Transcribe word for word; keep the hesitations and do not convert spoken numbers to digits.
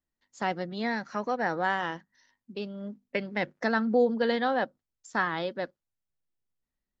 สายแบบเนี้ยเขาก็แบบว่าบินเป็นแบบกำลังบูมกันเลยเนาะแบบสายแบบ